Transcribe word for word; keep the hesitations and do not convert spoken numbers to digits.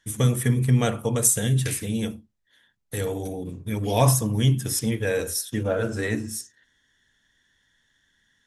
Foi um filme que me marcou bastante, assim, eu, eu, eu gosto muito, assim, já assisti várias vezes.